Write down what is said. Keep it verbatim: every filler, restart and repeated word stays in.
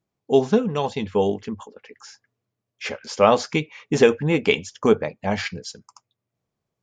Although not involved in politics, Sierostowski is openly against Quebec nationalism.